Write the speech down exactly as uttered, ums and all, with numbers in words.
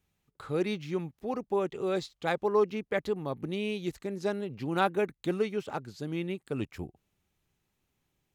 کھٲرِج، یِم پوٗرٕ پٲٹھۍ ٲسۍ ٹائپولوجی پٮ۪ٹھ مبنی، یِتھ کٔنہِ زَن جوناگڑھ قٕلہٕ یُس اکھ زمینی قٕلہٕ چھُ۔